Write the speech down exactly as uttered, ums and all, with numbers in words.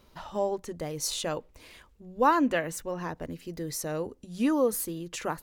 whole today's show. Wonders will happen if you do so. You will see, trust